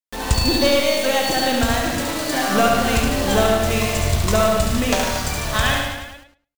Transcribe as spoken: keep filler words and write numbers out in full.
Ladies, we are telling man, love me, love me, love me.